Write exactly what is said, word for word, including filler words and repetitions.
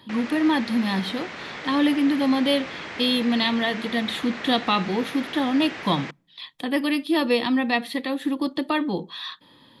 গ্রুপের মাধ্যমে আসো তাহলে কিন্তু তোমাদের এই মানে আমরা যেটা সুদটা পাবো সুদটা অনেক কম। তাতে করে কি হবে, আমরা ব্যবসাটাও শুরু করতে পারবো,